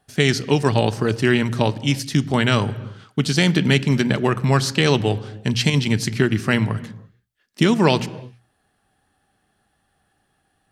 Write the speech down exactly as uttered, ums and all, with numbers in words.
phase overhaul for Ethereum called E T H two point oh, which is aimed at making the network more scalable and changing its security framework. The overall